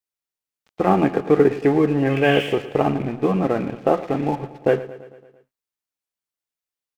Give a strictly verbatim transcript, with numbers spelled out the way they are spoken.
Страны, которые сегодня являются странами-донорами, завтра могут стать